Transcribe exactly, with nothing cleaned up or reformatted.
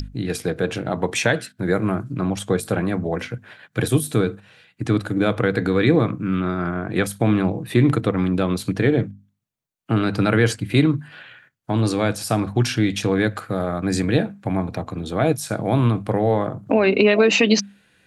Если, опять же, обобщать, наверное, на мужской стороне больше присутствует. И ты вот когда про это говорила, я вспомнил фильм, который мы недавно смотрели. Это норвежский фильм. Он называется «Самый худший человек на Земле». По-моему, так он называется. Он про... Ой, я его еще не